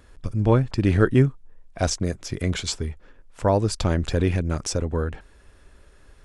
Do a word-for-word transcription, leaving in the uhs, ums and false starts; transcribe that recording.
"Button Boy, did he hurt you?" asked Nancy anxiously, for all this time Teddy had not said a word.